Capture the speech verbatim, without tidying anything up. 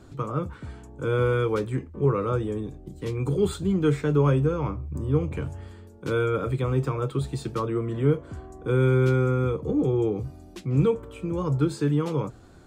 c'est pas grave. Euh, ouais, du... Oh là là, il y, y a une grosse ligne de Shadow Rider, dis donc, euh, avec un Eternatus qui s'est perdu au milieu. Euh... Oh, une Noctu noire de Céliandre.